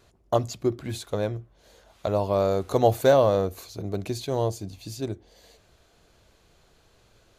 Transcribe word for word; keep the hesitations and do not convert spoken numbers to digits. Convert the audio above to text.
Un petit peu plus quand même. Alors, euh, comment faire? euh, C'est une bonne question, hein, c'est difficile.